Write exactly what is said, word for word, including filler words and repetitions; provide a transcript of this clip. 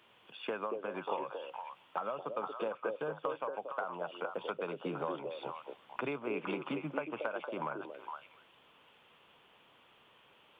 σχεδόν παιδικός. Αλλά όσο τον σκέφτεσαι, τόσο αποκτά μια εσωτερική δόνηση. Κρύβει γλυκύτητα και ταραχήματα.